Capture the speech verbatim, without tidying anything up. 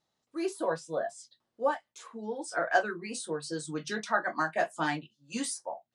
Resource list. What tools or other resources would your target market find useful?